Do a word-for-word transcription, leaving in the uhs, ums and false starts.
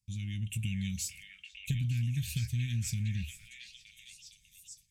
گذاریابی تو دنیاست که به دلیل خطای انسانی رخ